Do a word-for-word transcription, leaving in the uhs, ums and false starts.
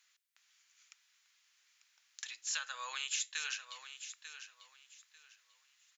тридцатого уничтожить, уничтожить, уничтожить.